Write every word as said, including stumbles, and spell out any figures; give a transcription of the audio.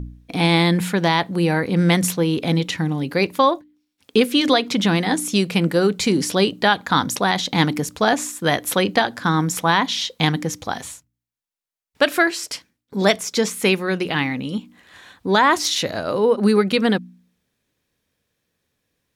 And for that, we are immensely and eternally grateful. If you'd like to join us, you can go to slate.com slash amicus plus. That's slate.com slash amicus plus. But first, let's just savor the irony. Last show, we were given a